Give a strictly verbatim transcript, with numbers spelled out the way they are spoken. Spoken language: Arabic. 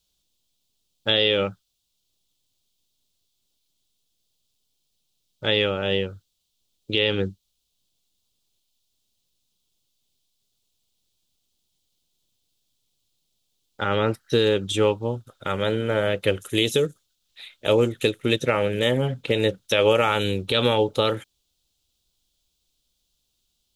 ايوه ايوه ايوه. جامد. عملت بجافا، عملنا كالكوليتر. اول كالكوليتر عملناها كانت عبارة عن جمع وطرح.